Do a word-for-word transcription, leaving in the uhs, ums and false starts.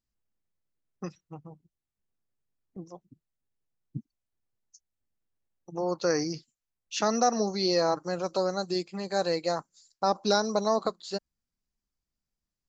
वो वो तो है ही। शानदार मूवी है यार, मेरा तो है ना देखने का रह गया। आप प्लान बनाओ कब।